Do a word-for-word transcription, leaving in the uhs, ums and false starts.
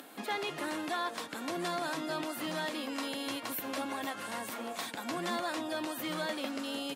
chanikanga amuna wanga muzivalini kufunga mwana kazi amuna wanga muzivalini